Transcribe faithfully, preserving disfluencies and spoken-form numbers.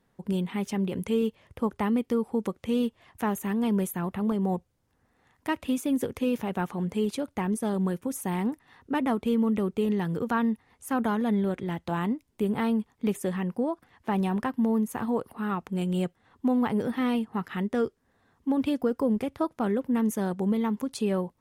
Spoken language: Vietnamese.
một nghìn hai trăm điểm thi thuộc tám mươi tư khu vực thi vào sáng ngày mười sáu tháng mười một. Các thí sinh dự thi phải vào phòng thi trước tám giờ mười phút sáng, bắt đầu thi môn đầu tiên là ngữ văn, sau đó lần lượt là toán, tiếng Anh, lịch sử Hàn Quốc và nhóm các môn xã hội, khoa học, nghề nghiệp, môn ngoại ngữ hai hoặc Hán tự. Môn thi cuối cùng kết thúc vào lúc năm giờ bốn mươi lăm phút chiều.